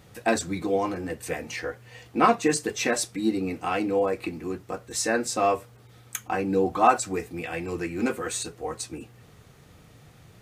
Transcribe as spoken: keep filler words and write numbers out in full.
as we go on an adventure. Not just the chest beating and I know I can do it, but the sense of I know God's with me. I know the universe supports me.